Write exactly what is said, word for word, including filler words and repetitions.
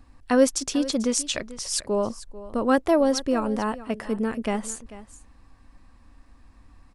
I was to teach a district school, but what there was beyond that I could not guess.